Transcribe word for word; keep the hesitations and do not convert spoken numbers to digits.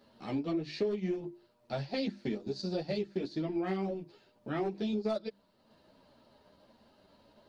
I'm going to show you a hayfield. This is a hayfield. See them round, round things out there?